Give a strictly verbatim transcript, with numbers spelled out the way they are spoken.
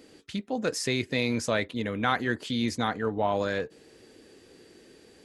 people that say things like, you know, not your keys, not your wallet,